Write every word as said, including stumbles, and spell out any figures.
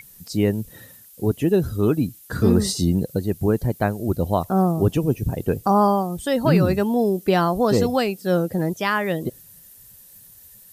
间我觉得合理可行、嗯、而且不会太耽误的话、嗯、我就会去排队哦，所以会有一个目标、嗯、或者是为着可能家人